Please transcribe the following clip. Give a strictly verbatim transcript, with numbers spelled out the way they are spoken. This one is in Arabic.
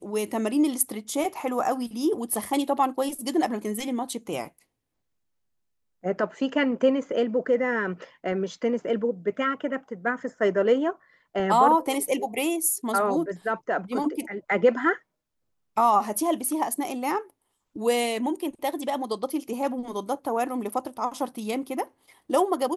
وتمارين الاسترتشات حلوه قوي ليه، وتسخني طبعا كويس جدا قبل ما تنزلي الماتش بتاعك. آه، طب في كان تنس قلبه كده، آه، مش تنس قلبه بتاع كده بتتباع في الصيدلية آه، اه برضو. تنس البو بريس اه مظبوط. بالظبط، دي كنت ممكن اجيبها. اه هاتيها البسيها اثناء اللعب، وممكن تاخدي بقى مضادات التهاب ومضادات تورم لفتره عشرة ايام كده. لو ما جابوش